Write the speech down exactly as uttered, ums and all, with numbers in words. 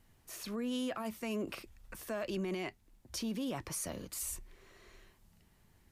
three, I think, thirty-minute T V episodes.